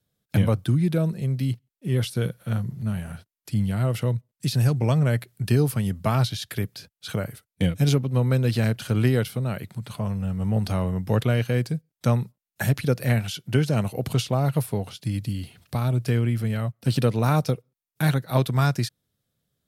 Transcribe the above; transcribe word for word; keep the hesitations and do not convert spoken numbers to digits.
En ja. wat doe je dan in die eerste, um, nou ja, tien jaar of zo? Is een heel belangrijk deel van je basisscript schrijven. Ja. En dus op het moment dat jij hebt geleerd van, nou, ik moet gewoon uh, mijn mond houden en mijn bord leeg eten, dan heb je dat ergens dusdanig opgeslagen volgens die, die padentheorie van jou, dat je dat later eigenlijk automatisch